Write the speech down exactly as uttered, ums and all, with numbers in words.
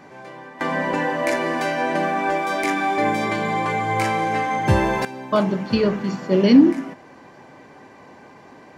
For the P O P ceiling,